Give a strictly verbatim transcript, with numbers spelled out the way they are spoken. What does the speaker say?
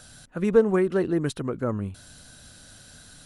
Have you been worried lately, Mister Montgomery?